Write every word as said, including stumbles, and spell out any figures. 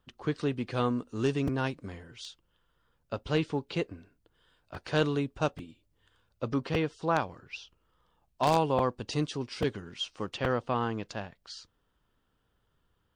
quickly become living nightmares. A playful kitten, a cuddly puppy, a bouquet of flowers, all are potential triggers for terrifying attacks.